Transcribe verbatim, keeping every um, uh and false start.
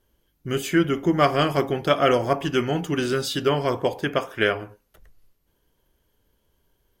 Monsieur de Commarin raconta alors rapidement tous les incidents rapportés par Claire.